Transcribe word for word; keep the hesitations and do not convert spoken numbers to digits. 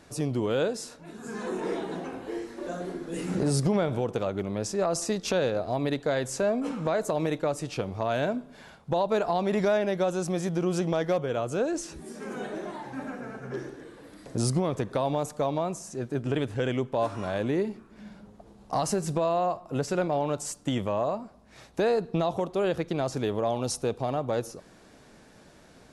Ինձ ես զգում եմ որտեղ ա գնում ես, ասի չէ, Ամերիկայից եմ, բայց ամերիկացի չեմ, հայ եմ, բաբեր Ամերիկային եկած ես մեզի դրուզիկ մայգա բերած ես։ Զգում եմ թե կամանց կամանց, այդ լրիվ հրելու պահն է, էլի։ Ասեց բա լսել եմ անունը Ստիվ ա, դե նախորդ օրը երեխեքին ասել էի, որ անունը Ստեփան ա, բայց